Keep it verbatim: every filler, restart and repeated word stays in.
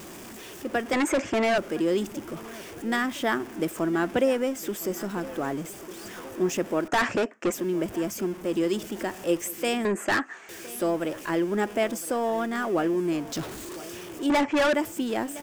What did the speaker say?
que pertenece al género periodístico. Narra de forma breve sucesos actuales. Un reportaje, que es una investigación periodística extensa sobre alguna persona o algún hecho. Y las biografías,